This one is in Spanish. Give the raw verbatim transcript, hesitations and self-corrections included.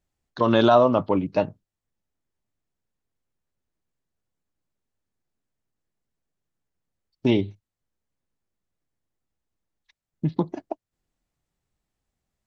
con helado napolitano. Sí.